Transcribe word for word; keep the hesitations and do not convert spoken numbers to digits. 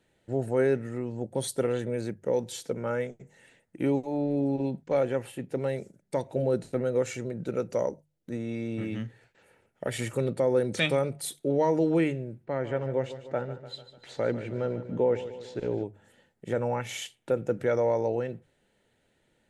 Vou ver, vou considerar as minhas hipóteses também. Eu, pá, já percebi também, tal como eu também gosto muito de Natal. E Uhum. achas que o Natal é Sim. importante? O Halloween, pá, já não gosto tanto, percebes? Mesmo que gosto, eu já não acho tanta piada ao Halloween.